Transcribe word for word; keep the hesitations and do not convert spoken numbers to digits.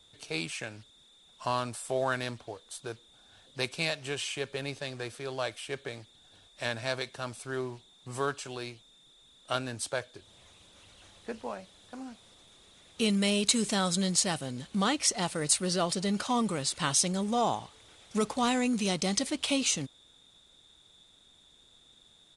on foreign imports, that they can't just ship anything they feel like shipping and have it come through virtually uninspected. Good boy. Come on. In May two thousand seven, Mike's efforts resulted in Congress passing a law requiring the identification